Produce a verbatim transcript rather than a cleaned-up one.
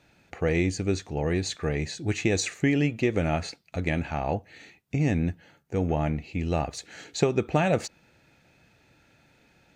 Praise of his glorious grace, which he has freely given us, again how? In the one he loves. So the plan of